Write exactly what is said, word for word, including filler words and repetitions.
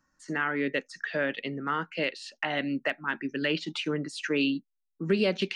scenario that's occurred in the market um, that might be related to your industry, re-educate